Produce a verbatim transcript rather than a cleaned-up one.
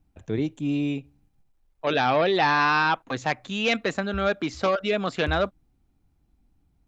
Turiki. Hola, hola. Pues aquí empezando un nuevo episodio, emocionado